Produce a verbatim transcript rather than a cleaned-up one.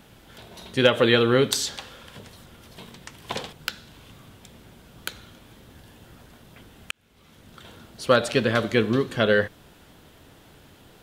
Do that for the other roots. That's why it's good to have a good root cutter.